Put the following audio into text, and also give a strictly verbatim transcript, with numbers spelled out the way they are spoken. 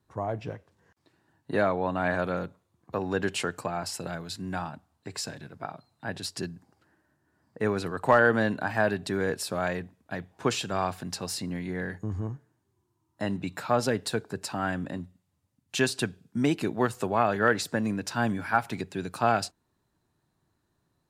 project. Yeah, well, and I had a, a literature class that I was not excited about. I just did, it was a requirement. I had to do it, so I, I pushed it off until senior year. Mm-hmm. And because I took the time, and just to make it worth the while, you're already spending the time, you have to get through the class.